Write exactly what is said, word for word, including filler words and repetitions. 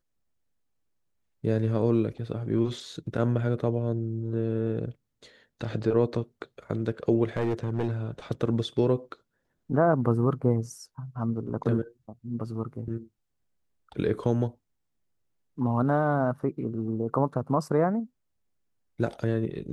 يعني هقول لك يا صاحبي، بص انت اهم حاجة طبعا آه، تحضيراتك عندك. اول حاجة تعملها تحضر باسبورك. لا، الباسبور جاهز الحمد لله، كل تمام. الباسبور جاهز. مم. الاقامة. ما هو انا في الاقامه بتاعت مصر يعني. لا يعني